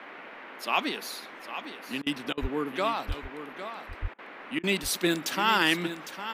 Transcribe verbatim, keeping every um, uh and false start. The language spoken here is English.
It's obvious. It's obvious. You need to know the Word of God. You need to know the Word of God. You need to spend time.